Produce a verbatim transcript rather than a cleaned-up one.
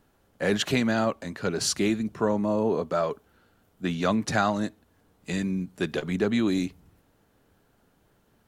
Edge came out and cut a scathing promo about the young talent in the W W E.